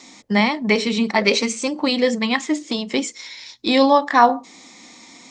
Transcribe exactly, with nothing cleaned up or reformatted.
Né, deixa de deixa as cinco ilhas bem acessíveis, e o local